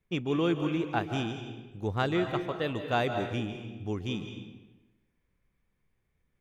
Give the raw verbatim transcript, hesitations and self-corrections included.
নিবলৈ বুলি আহি গোহালিৰ কাষতে লুকাই বহি বুঢ়ী